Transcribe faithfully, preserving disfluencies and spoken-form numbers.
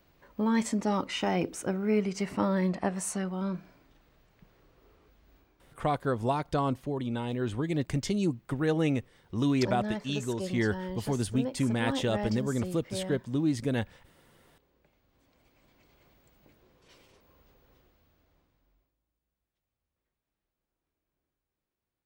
Light and dark shapes are really defined ever so well. Crocker of Locked On forty-niners. We're going to continue grilling Louis about the Eagles here tone. before Just this week two matchup, and then we're going to flip the script. Louis is going to...